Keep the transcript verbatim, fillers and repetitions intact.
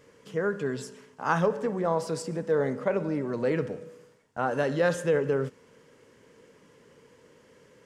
characters, I hope that we also see that they're incredibly relatable. Uh, that yes, they're they're